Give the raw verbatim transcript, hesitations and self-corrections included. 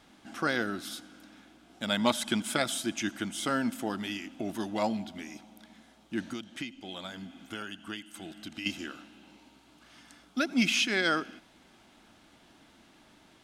prayers, and I must confess that your concern for me overwhelmed me. You're good people, and I'm very grateful to be here. Let me share